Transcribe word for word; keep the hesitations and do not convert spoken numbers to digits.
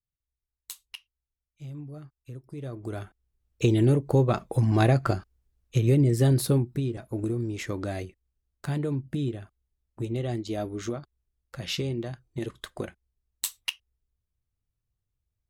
Embwa erikwiragura eine n'orukoba omu maraka eriyo neezaanisa omupiira oguri omu maisho gaayo kandi omupiira gwine erangi ya bujwa, kashenda n'erikutukura.